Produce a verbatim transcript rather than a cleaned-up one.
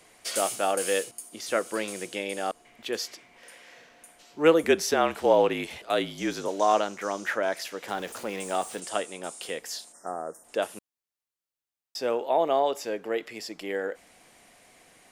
stuff out of it. You start bringing the gain up. Just really good sound quality. I use it a lot on drum tracks for kind of cleaning up and tightening up kicks. Uh, definitely. So all in all, it's a great piece of gear.